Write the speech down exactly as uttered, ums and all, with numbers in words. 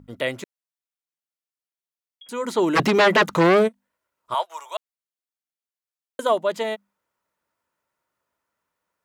चड सवलती मेळटात खंय? हांव भुरगो जावपाचें.